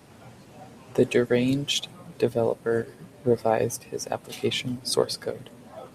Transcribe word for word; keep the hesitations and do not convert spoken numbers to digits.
The deranged developer revised his application source code.